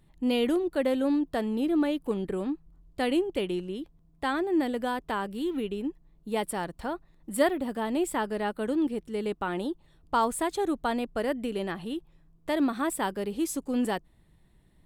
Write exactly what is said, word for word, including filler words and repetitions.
नेडुम कड़लुम तन्नीरमै कुंड्रुम तडिन्तेडिली तान नलगा तागी विडीन याचा अर्थ जर ढगाने सागराकडून घेतलेले पाणी पावसाच्या रूपाने परत दिले नाही तर महासागरही सुकून जातो.